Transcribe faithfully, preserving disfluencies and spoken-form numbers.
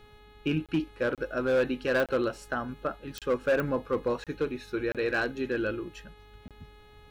Il Piccard aveva dichiarato alla stampa il suo fermo proposito di studiare i raggi della luce.